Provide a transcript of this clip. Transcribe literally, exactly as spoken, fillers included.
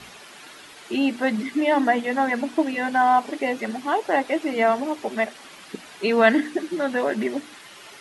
Y pues mi mamá y yo no habíamos comido nada porque decíamos, ay, ¿para qué si ya vamos a comer? Y bueno, nos devolvimos.